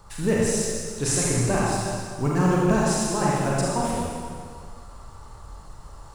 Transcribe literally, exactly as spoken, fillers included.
This, the second best, were now the best life had to offer.